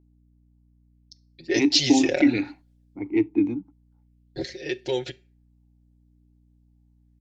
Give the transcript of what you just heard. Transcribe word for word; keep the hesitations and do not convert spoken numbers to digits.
Biz Et etçiyiz ya. bonfile. Bak et dedin. Et bonfile.